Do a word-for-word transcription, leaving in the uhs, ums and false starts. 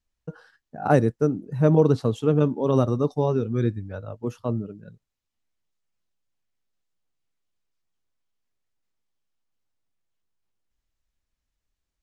Ayrıca hem orada çalışıyorum hem oralarda da kovalıyorum. Öyle diyeyim yani abi. Boş kalmıyorum yani.